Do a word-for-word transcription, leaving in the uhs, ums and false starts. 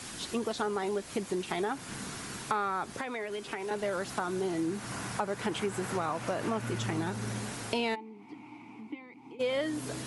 English online with kids in China. Uh, primarily China. There were some in other countries as well, but mostly China. And there is